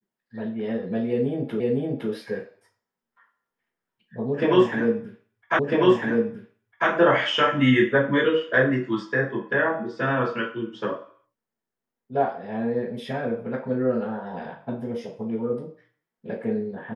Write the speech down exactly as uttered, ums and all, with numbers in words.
مليان مليانين تو مليانين توستات. باموت في أنا في بُص الحاجات دي، باموت في أنا في بُص الحاجات دي. حد رشّح لي Black Mirror قال لي تويستات وبتاع، بس أنا ما سمعتوش بصراحة. لأ يعني مش عارف Black Mirror أنا حد رشحه لي برضه، لكن